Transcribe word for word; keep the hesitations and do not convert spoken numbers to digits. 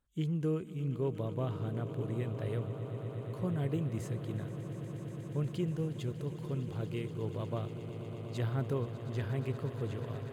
ᱤᱧ ᱫᱚ ᱤᱧ ᱜᱚᱼᱵᱟᱵᱟ ᱦᱟᱱᱟᱯᱩᱨᱤᱭᱮᱱ ᱛᱟᱭᱚᱢ ᱠᱷᱚᱱ ᱟᱹᱰᱤᱧ ᱫᱤᱥᱟᱹᱠᱤᱱᱟ ᱾ ᱩᱝᱠᱤᱱ ᱫᱚ ᱡᱚᱛᱚ ᱠᱷᱚᱱ ᱵᱷᱟᱜᱮ ᱜᱚᱼᱵᱟᱵᱟ ᱡᱟᱦᱟᱸ ᱫᱚ ᱡᱟᱦᱟᱭ ᱜᱮᱠᱚ ᱠᱷᱚᱡᱚᱜᱼᱟ ᱾